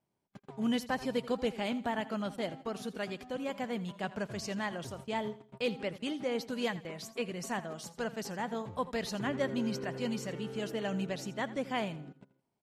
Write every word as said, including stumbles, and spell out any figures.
Un espacio de COPE Jaén para conocer, por su trayectoria académica, profesional o social, el perfil de estudiantes, egresados, profesorado o personal de Administración y Servicios de la Universidad de Jaén.